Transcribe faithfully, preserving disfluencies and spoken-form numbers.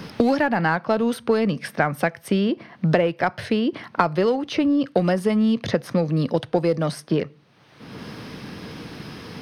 úhrada nákladů spojených s transakcí, break-up fee a vyloučení omezení předsmluvní odpovědnosti.